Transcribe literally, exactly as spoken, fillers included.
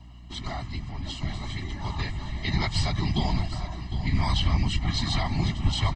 Os caras têm condições da gente poder. Ele vai precisar de um dono. E nós vamos precisar muito do seu